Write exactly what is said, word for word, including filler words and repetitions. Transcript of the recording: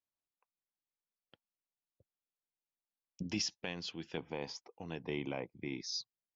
Dispense with a vest on a day like this.